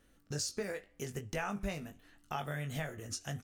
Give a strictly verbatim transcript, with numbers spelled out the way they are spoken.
The Spirit is the down payment of our inheritance until